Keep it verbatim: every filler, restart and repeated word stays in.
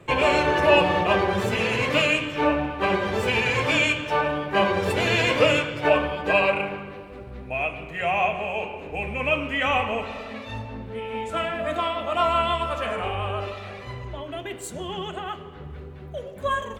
Mezz'ora, un quarto